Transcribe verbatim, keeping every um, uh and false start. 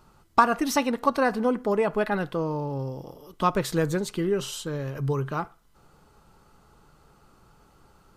Παρατήρησα γενικότερα την όλη πορεία που έκανε το, το Apex Legends, κυρίως ε, εμπορικά.